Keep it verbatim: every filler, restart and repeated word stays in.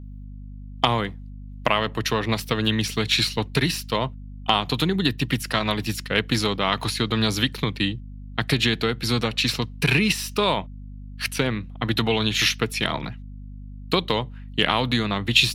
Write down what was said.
Ahoj, práve počúvaš nastavenie mysle číslo tristo a toto nebude typická analytická epizóda, ako si odo mňa zvyknutý. A keďže je to epizóda číslo tristo, chcem, aby to bolo niečo špeciálne. Toto je audio na vyčistenie